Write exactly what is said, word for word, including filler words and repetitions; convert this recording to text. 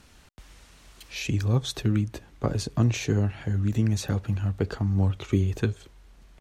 She loves to read, but is unsure how reading is helping her become more creative.